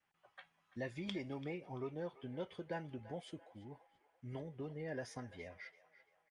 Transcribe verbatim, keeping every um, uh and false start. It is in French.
La ville est nommée en l'honneur de Notre-Dame de Bon Secours, nom donné à la Sainte Vierge.